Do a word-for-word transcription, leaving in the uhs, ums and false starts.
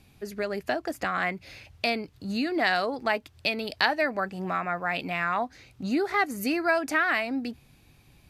was really focused on. And you know, like any other working mama right now, you have zero time because